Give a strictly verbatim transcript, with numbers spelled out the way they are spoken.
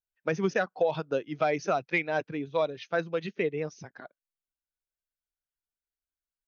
Mas se você acorda e vai, sei lá, treinar três horas, faz uma diferença, cara.